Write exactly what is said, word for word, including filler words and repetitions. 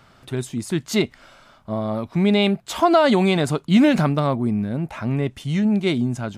될 수 있을지 어, 국민의힘 천하용인에서 인을 담당하고 있는 당내 비윤계 인사 중